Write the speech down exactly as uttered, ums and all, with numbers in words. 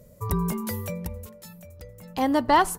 And the best